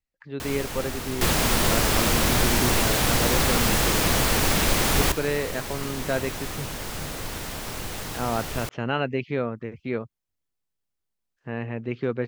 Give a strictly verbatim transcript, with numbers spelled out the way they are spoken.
যদি এরপরে যদি হুট করে এখন যা দেখতেছি। ও আচ্ছা আচ্ছা, না না, দেখিও দেখিও। হ্যাঁ হ্যাঁ, দেখিও বেশ